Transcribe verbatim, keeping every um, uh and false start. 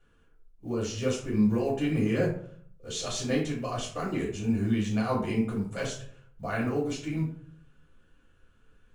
who has just been brought in here, assassinated by Spaniards, and who is now being confessed by an Augustine